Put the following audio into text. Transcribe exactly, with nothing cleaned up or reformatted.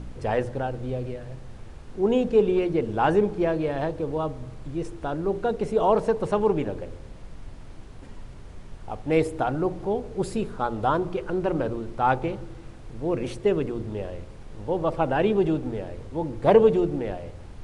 जायज़ करार दिया गया है, उन्हीं के लिए ये लाजिम किया गया है कि वो अब इस ताल्लुक़ का किसी और से तसव्वुर भी न करें, अपने इस ताल्लुक़ को उसी ख़ानदान के अंदर महदूद, ताकि वो रिश्ते वजूद में आए, वो वफ़ादारी वजूद में आए, वो घर वजूद में आए,